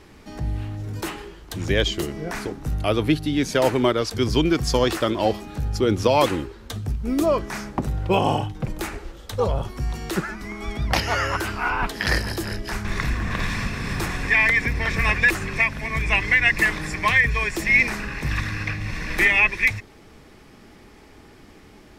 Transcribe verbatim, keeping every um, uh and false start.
Sehr schön. Ja. So. Also wichtig ist ja auch immer, das gesunde Zeug dann auch zu entsorgen. Los! Oh. Oh. Ja, hier sind wir schon am letzten Tag von unserem Männercamp zwei in Leußin. Wir haben richtig